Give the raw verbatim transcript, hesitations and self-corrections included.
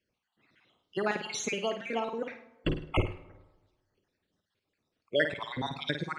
Jó egészséget, Laura! Vagy mondta, hogy